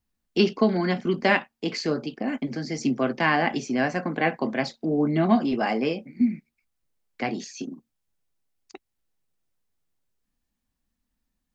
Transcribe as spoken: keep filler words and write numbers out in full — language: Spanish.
es como una fruta exótica, entonces importada, y si la vas a comprar, compras uno y vale carísimo.